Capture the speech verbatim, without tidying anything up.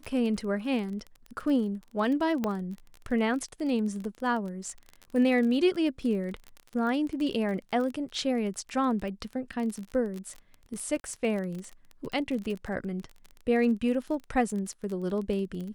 bouquet into her hand, the queen, one by one, pronounced the names of the flowers, when there immediately appeared, flying through the air in elegant chariots drawn by different kinds of birds, the six fairies, who entered the apartment, bearing beautiful presents for the little baby.